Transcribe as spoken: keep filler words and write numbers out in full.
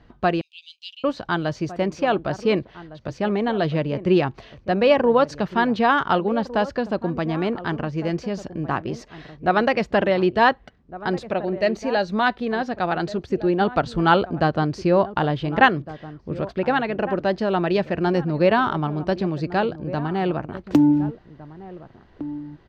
per implicar-los en l'assistència al pacient, especialment en la geriatria. També hi ha robots que fan ja algunes tasques d'acompanyament en residències d'avis. Davant d'aquesta realitat, ens preguntem si les màquines acabaran substituint el personal d'atenció a la gent gran. Us ho expliquem en aquest reportatge de la Maria Fernández Noguera amb el muntatge musical de Manel Bernat.